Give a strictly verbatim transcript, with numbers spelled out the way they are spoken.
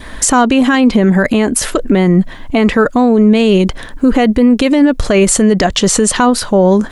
saw behind him her aunt's footman and her own maid, who had been given a place in the Duchess's household.